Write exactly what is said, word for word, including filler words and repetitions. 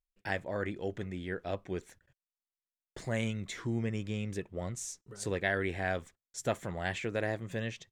I've already opened the year up with playing too many games at once. Right. So like I already have stuff from last year that I haven't finished.